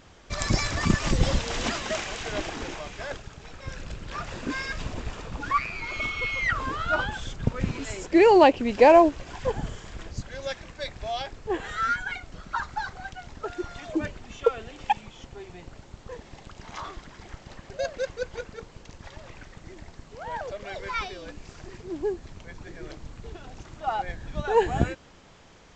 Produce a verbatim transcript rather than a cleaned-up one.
Squeal like if you got a... Squeal like a pig, boy. Just wait for the show, at least you screaming. Right, Tom, where's the healing? Where's the healing?